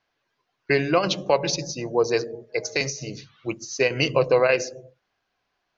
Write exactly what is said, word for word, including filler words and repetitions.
Pre-launch publicity was extensive, with semi-authorized